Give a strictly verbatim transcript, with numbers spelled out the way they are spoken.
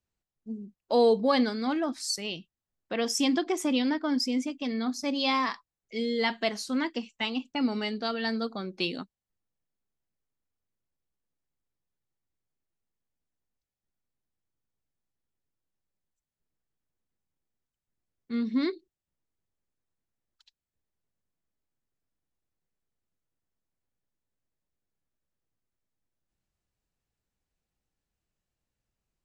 O bueno, no lo sé, pero siento que sería una conciencia que no sería la persona que está en este momento hablando contigo. Ujú.